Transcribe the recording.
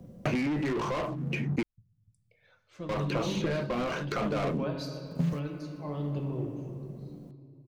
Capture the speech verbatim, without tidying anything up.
From the north, east, and west, friends are on the move.